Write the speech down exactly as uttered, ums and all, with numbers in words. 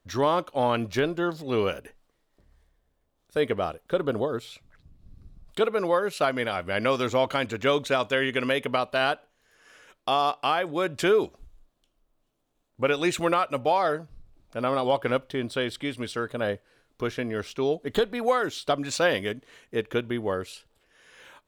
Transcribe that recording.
drunk on gender fluid. Think about it. Could have been worse. Could have been worse. I mean, I, I know there's all kinds of jokes out there you're going to make about that. Uh, I would too. But at least we're not in a bar, and I'm not walking up to you and say, excuse me, sir, can I push in your stool? It could be worse. I'm just saying it. It could be worse.